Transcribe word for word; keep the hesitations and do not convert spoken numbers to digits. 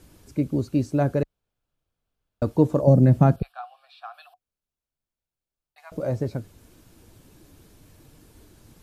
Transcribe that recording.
इसकी उसकी इस्लाह करे, कुफ्र और निफाक के कामों में शामिल हो तो ऐसे शख्स